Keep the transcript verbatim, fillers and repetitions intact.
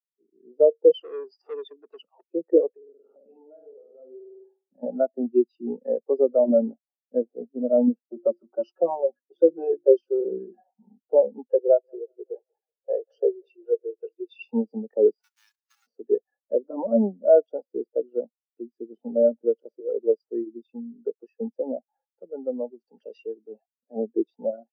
za też stworzyć jakby też opiekę na tych dzieci poza domem, generalnie w placówkach szkolnych, żeby też tą integrację jak gdyby krzewić i żeby też dzieci się nie zamykały sobie w domu, ale często jest tak, że rodzice też nie mają tyle czasu dla swoich dzieci do poświęcenia, to będą mogły w tym czasie jakby być na